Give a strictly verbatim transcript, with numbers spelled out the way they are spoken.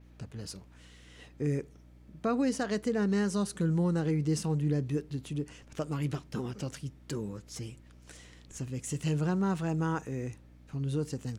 T'appelais ça. Euh, ben oui, s'arrêter la messe lorsque le monde aurait eu descendu la butte dessus de ma tante Marie-Barton, ma tante Rita, tu sais. Ça fait que c'était vraiment, vraiment... Euh, pour nous autres, c'était une